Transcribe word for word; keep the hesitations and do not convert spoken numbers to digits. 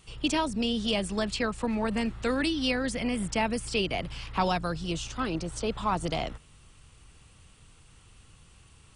He tells me he has lived here for more than thirty years and is devastated. However, he is trying to stay positive.